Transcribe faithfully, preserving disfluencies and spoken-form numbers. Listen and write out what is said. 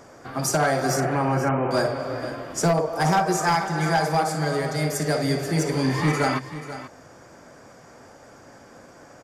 I'm sorry if this is mumbo jumbo, but so I have this act, and you guys watched him earlier, James C W. Please give him a huge round.